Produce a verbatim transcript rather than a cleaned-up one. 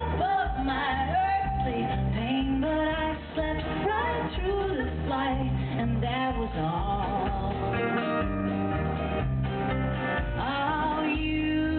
But my earthly pain, but I slept right through the flight, and that was all.